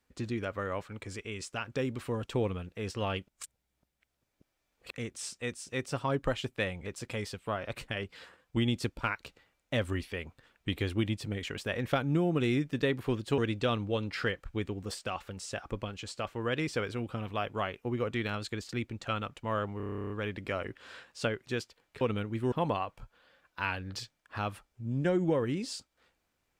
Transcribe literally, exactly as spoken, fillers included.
to do that very often, because it is that day before a tournament is like, it's it's it's a high pressure thing. It's a case of, right, okay, we need to pack everything because we need to make sure it's there. In fact, normally the day before the tour, already done one trip with all the stuff and set up a bunch of stuff already, so it's all kind of like, right, all we got to do now is go to sleep and turn up tomorrow and we're ready to go. So just tournament, we've all come up and have no worries.